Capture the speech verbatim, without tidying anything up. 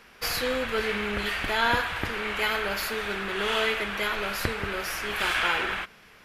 su berimita, kendiang lo su bermeloi, kendiang lo su belosi kapal.